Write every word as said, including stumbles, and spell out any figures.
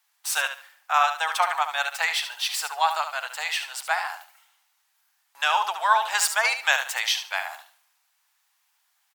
said, uh, they were talking about meditation, and she said, well, I thought meditation is bad. No, the world has made meditation bad.